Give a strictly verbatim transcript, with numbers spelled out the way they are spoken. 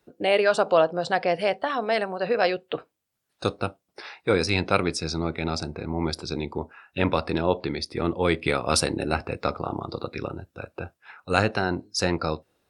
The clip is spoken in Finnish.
ne eri osapuolet myös näkee, että hei, tämä on meille muuten hyvä juttu. Totta. Joo, ja siihen tarvitsee sen oikean asenteen. Mun mielestä se niin kuin empaattinen optimisti on oikea asenne lähteä taklaamaan tuota tilannetta. Että lähdetään sen kautta